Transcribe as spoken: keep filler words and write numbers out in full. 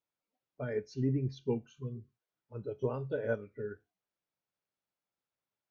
by its leading spokesman and Atlanta editor.